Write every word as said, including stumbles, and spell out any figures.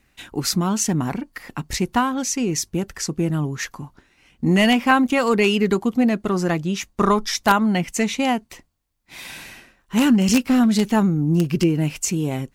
Usmál se Mark a přitáhl si ji zpět k sobě na lůžko. Nenechám tě odejít, dokud mi neprozradíš, proč tam nechceš jet. A já neříkám, že tam nikdy nechci jet.